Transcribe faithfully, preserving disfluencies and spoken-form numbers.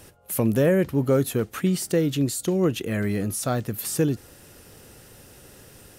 From there, it will go to a pre-staging storage area inside the facility.